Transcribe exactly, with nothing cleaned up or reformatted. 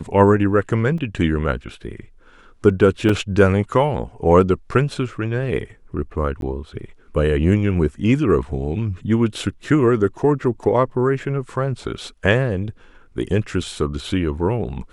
already recommended to your majesty, the Duchess d'Alencon or the Princess Renee, replied Wolsey, by a union with either of whom you would secure the cordial cooperation of Francis and the interests of the See of Rome,